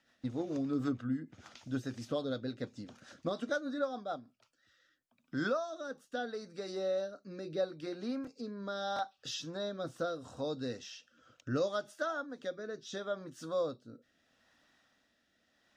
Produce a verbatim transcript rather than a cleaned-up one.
niveau où on ne veut plus de cette histoire de la belle captive. Mais en tout cas, nous dit le Rambam, Lo ratzta leitgayer megalgelim ima shneim asar chodesh. Lo ratzta mekabelet sheva mitzvot.